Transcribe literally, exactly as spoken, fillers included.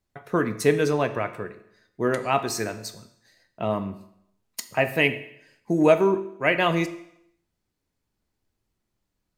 Purdy. Tim doesn't like Brock Purdy. We're opposite on this one. Um, I think whoever, right now he's